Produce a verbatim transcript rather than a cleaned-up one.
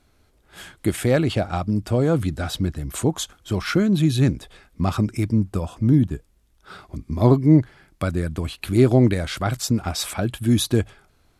Gefährliche Abenteuer wie das mit dem Fuchs, so schön sie sind, machen eben doch müde. Und morgen, bei der Durchquerung der schwarzen Asphaltwüste,